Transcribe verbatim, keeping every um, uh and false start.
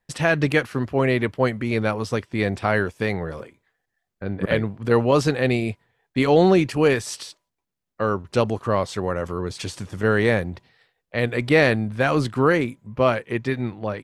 just had to get from point A to point B, and that was like the entire thing, really. And right. and there wasn't any. The only twist or double cross or whatever was just at the very end. And again, that was great, but it didn't like